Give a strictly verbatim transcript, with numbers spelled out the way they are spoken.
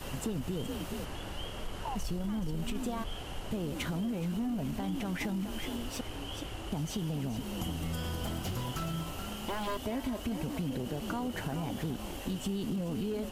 渐变。大学睦邻之家对成人英文班招生，详细内容。德尔塔变种病毒的高传染力以及纽约